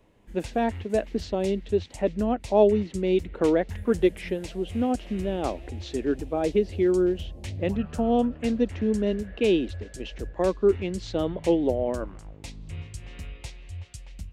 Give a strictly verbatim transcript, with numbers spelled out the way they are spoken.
The fact that the scientist had not always made correct predictions was not now considered by his hearers, and Tom and the two men gazed at Mister Parker in some alarm.